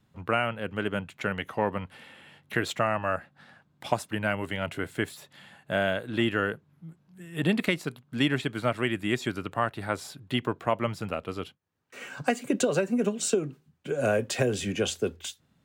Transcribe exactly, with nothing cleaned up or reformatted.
Brown, Ed Miliband, Jeremy Corbyn, Keir Starmer, possibly now moving on to a fifth uh, leader. It indicates that leadership is not really the issue, that the party has deeper problems in that, does it? I think it does. I think it also uh, tells you just that